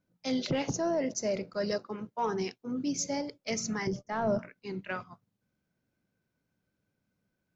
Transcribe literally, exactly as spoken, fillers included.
El resto del cerco lo compone un bisel esmaltado en rojo.